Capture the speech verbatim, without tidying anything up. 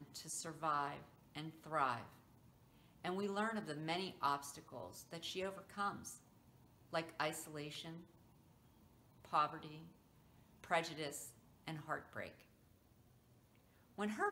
to survive and thrive. And we learn of the many obstacles that she overcomes, like isolation, poverty, prejudice, and heartbreak. When her